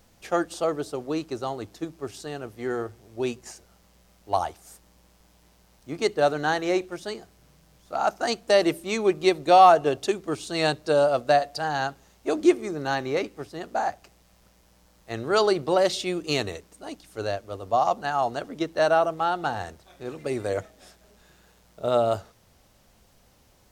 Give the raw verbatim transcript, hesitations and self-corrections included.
church service a week is only two percent of your week's life. You get the other ninety-eight percent. So I think that if you would give God uh, two percent uh, of that time, He'll give you the ninety-eight percent back and really bless you in it. Thank you for that, Brother Bob. Now I'll never get that out of my mind. It'll be there. Uh,